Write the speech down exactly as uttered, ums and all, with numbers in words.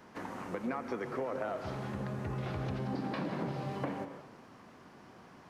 but not to the courthouse.